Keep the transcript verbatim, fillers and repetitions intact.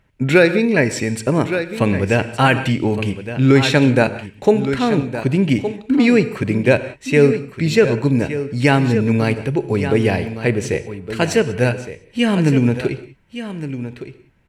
Driving licence ꯑꯃ ꯐꯪꯕꯗ R T ꯑꯣꯒꯤ ꯂꯣꯏꯁꯪꯗ ꯈꯣꯡꯊꯥꯡ ꯈꯨꯗꯤꯡꯒꯤ ꯃꯤꯑꯣꯏ ꯈꯨꯗꯤꯡꯗ ꯁꯦꯜ ꯄꯤꯖꯕꯒꯨꯝꯅ ꯌꯥꯝꯅ ꯅꯨꯡꯉꯥꯏꯇꯕ ꯑꯣꯏꯕ ꯌꯥꯏ ꯍꯥꯏꯕꯁꯦ ꯊꯥꯖꯕꯗ ꯌꯥꯝꯅ ꯂꯨꯅ ꯊꯣꯛꯏ ꯌꯥꯝꯅ ꯂꯨꯅ ꯊꯣꯛꯏ꯫